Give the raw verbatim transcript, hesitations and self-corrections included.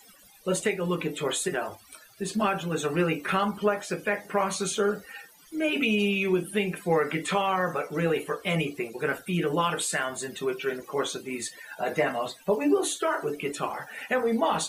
Let's take a look at Torcido. This module is a really complex effect processor. Maybe you would think for a guitar, but really for anything. We're going to feed a lot of sounds into it during the course of these uh, demos. But we will start with guitar, and we must